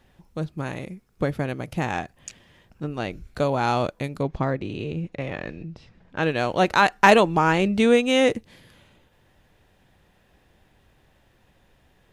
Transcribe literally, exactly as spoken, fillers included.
with my boyfriend and my cat, then like go out and go party. And I don't know, like I, I don't mind doing it.